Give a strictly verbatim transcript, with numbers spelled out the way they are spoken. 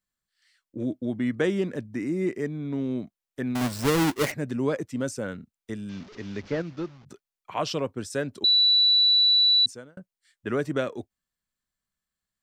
و وبيبين قد ايه انه انه ازاي احنا دلوقتي مثلا اللي كان ضد عشرة بالمية سنه دلوقتي بقى